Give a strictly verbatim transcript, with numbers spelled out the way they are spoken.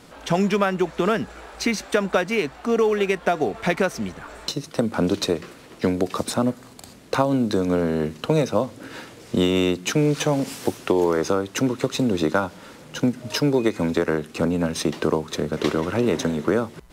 정주 만족도는 칠십 점까지 끌어올리겠다고 밝혔습니다. 시스템 반도체, 융복합 산업 타운 등을 통해서 이 충청북도에서 충북 혁신도시가 충, 충북의 경제를 견인할 수 있도록 저희가 노력을 할 예정이고요.